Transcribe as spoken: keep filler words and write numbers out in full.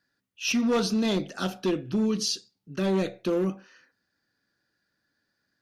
She was named after Booth's director,